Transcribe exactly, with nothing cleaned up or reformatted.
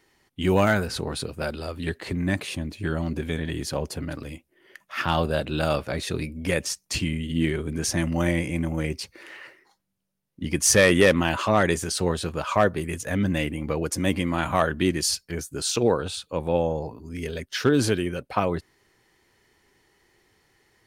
You are the source of that love. Your connection to your own divinity is ultimately how that love actually gets to you, in the same way in which you could say, yeah, my heart is the source of the heartbeat. It's emanating, but what's making my heart beat is, is the source of all the electricity that powers